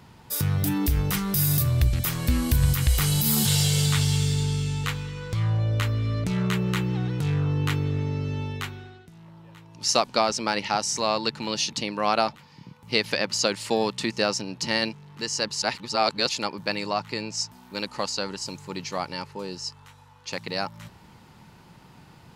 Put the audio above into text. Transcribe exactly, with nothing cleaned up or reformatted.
What's up, guys? I'm Matty Hassler, Liquor Militia Team Rider, here for episode four, two thousand ten. This episode was uh, catching up with Benny Luckins. We're going to cross over to some footage right now for you. Check it out.